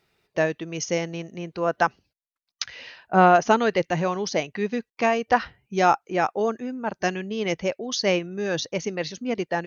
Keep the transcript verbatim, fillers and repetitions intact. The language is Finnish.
käyttäytymiseen, niin, niin tuota, ää, sanoit, että he on usein kyvykkäitä ja, ja olen ymmärtänyt niin, että he usein myös, esimerkiksi jos mietitään